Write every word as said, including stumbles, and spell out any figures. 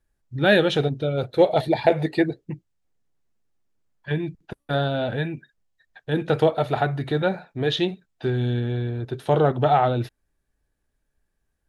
لا يا باشا، ده انت توقف لحد كده. انت انت انت توقف لحد كده ماشي، ت- تتفرج بقى على